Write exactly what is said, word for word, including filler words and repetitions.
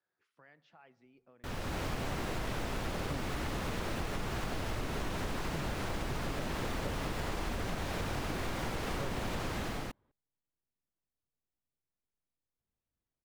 Franchisee owning.